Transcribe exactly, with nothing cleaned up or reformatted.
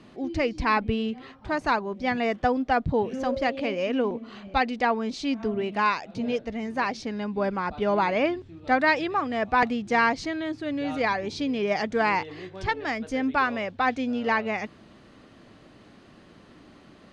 ဦးထိပ်ထားပြီးထွက်စာကိုပြန်လည်သုံးသပ်ဖို့ဆုံးဖြတ်ခဲ့တယ်လို့ပါတီတာဝန်ရှိသူတွေကဒီနေ့သတင်းစာရှင်းလင်းပွဲမှာပြောပါတယ်ဒေါက်တာအေးမောင်နဲ့ပါတီကြားရှင်းလင်းဆွေးနွေးစရာတွေရှိနေတဲ့အတွက်ထပ်မံကျင်းပမဲ့ပါတီညီလာခံ